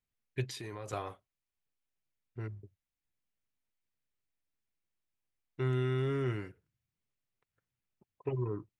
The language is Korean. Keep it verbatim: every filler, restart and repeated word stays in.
그치, 맞아. 음, 음, 그러면,